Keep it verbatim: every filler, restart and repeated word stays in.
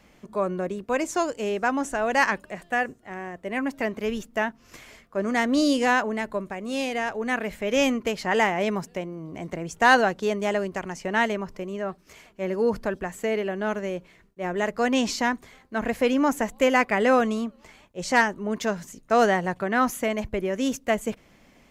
Cóndor. Y por eso eh, vamos ahora a, a, estar, a tener nuestra entrevista con una amiga, una compañera, una referente. Ya la hemos ten, entrevistado aquí en Diálogo Internacional, hemos tenido el gusto, el placer, el honor de, de hablar con ella. Nos referimos a Stella Caloni. Ella, muchos y todas la conocen, es periodista, es